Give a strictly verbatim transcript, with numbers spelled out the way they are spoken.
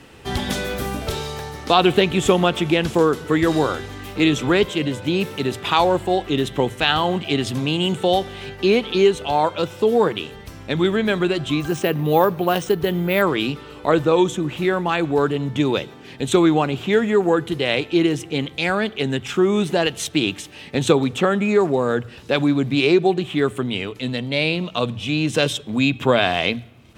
Father, thank you so much again for, for your word. It is rich, it is deep, it is powerful, it is profound, it is meaningful. It is our authority. And we remember that Jesus said, more blessed than Mary are those who hear my word and do it. And so we want to hear your word today. It is inerrant in the truths that it speaks. And so we turn to your word that we would be able to hear from you. In the name of Jesus, we pray.